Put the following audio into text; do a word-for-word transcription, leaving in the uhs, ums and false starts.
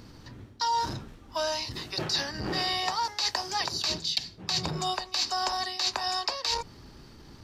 You turn me on like a light switch when you're moving your body around.